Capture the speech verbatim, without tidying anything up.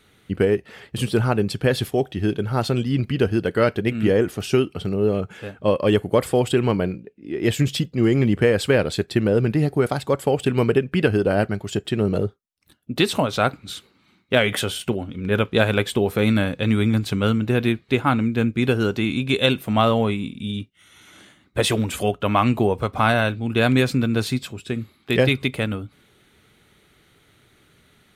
I P A. Jeg synes, den har den tilpasse frugtighed. Den har sådan lige en bitterhed, der gør, at den ikke mm. bliver alt for sød og sådan noget. Og, ja. og, og jeg kunne godt forestille mig, man, jeg synes tit, New England I P A er svært at sætte til mad, men det her kunne jeg faktisk godt forestille mig med den bitterhed, der er, at man kunne sætte til noget mad. Det tror jeg sagtens. Jeg er jo ikke så stor, jamen netop, jeg er heller ikke stor fan af, af New England til mad, men det her, det, det har nemlig den bitterhed, og det er ikke alt for meget over i, i passionsfrugt og mango og papaya og alt muligt. Det er mere sådan den der citrus ting. Det, ja. det, det kan noget.